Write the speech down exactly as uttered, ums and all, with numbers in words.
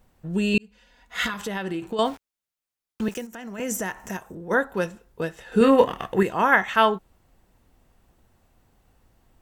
we have to have it equal. We can find ways that, that work with, with who we are, how